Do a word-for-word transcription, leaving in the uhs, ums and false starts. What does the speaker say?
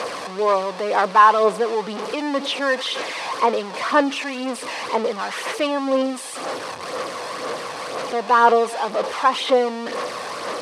world. They are battles that will be in the church and in countries and in our families. They're battles of oppression,